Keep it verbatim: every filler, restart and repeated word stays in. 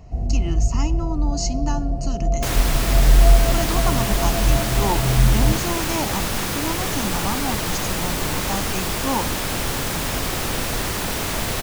生きる才能の診断ツールです。これどんなものかっていうと、ウェブ上であのひゃくななじゅうななもんの質問に答えていくと、